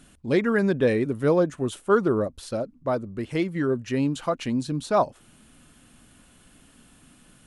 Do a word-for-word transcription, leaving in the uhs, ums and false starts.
Later in the day, the village was further upset by the behavior of James Hutchings himself.